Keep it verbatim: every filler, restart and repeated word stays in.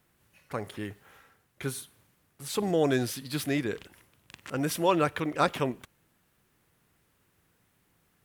Thank you. Because some mornings you just need it. And this morning I couldn't, I couldn't